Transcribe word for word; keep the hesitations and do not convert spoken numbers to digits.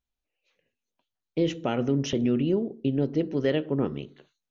És part d'un senyoriu i no té poder econòmic.